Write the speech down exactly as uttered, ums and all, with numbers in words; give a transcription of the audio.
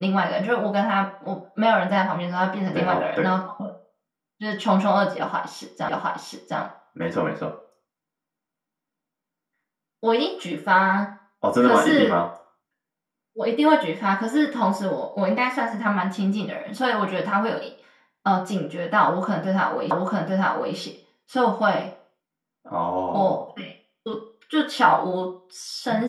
另外一个人，就是我跟他，我没有人在他旁边，然后他变成另外一个人，然后就是穷凶恶极的坏事，这样的坏事，这样。没错没错。我一定举发。哦，真的吗？一定吗？我一定会举发，可是同时我我应该算是他蛮亲近的人，所以我觉得他会有呃警觉到我可能对他有威胁，我可能对他有威胁，所以我会哦，我对我就悄无声